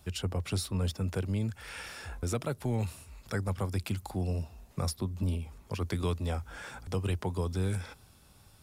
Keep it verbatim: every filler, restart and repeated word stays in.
trzeba przesunąć ten termin. Zabrakło tak naprawdę kilkunastu dni, może tygodnia dobrej pogody.